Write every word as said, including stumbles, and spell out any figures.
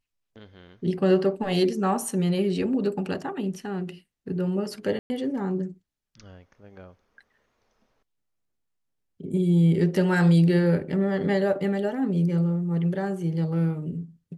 Uhum. E quando eu tô com eles, nossa, minha energia muda completamente, sabe? Eu dou uma super energizada. Ai, que legal. E eu tenho uma amiga, é minha melhor, minha melhor amiga, ela mora em Brasília. Ela